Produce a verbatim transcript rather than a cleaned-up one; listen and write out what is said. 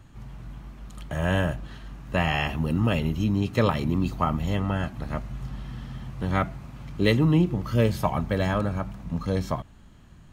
อ่าแต่เหมือนใหม่ในที่นี้กระไหลนี่มีความแห้งมากนะครับนะครับเลนส์รุ่นนี้ผมเคยสอนไปแล้วนะครับผมเคยสอน